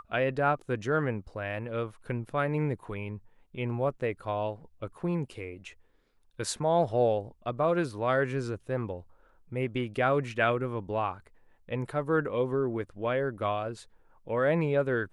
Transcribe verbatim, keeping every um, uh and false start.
I adopt the German plan of confining the queen in what they call a queen cage. A small hole, about as large as a thimble, may be gouged out of a block and covered over with wire gauze or any other